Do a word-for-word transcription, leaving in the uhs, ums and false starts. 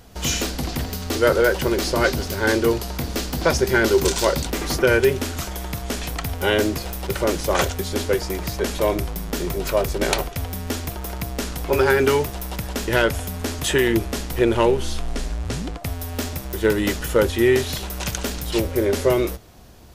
Without the electronic sight, just the handle. Plastic handle, but quite sturdy. And the front sight, it just basically slips on and you can tighten it up. On the handle, you have two pinholes, whichever you prefer to use. Small pin in front,